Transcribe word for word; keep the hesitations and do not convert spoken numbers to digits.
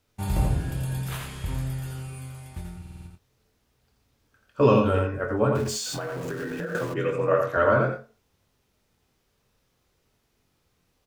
Hello again, everyone. It's Michael Freeman here from beautiful North Carolina.